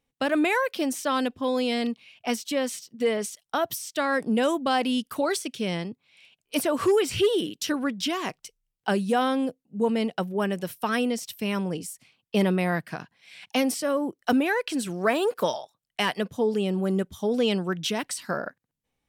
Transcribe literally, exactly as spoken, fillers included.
But Americans saw Napoleon as just this upstart, nobody Corsican. And so who is he to reject a young woman of one of the finest families in America? And so Americans rankle at Napoleon when Napoleon rejects her.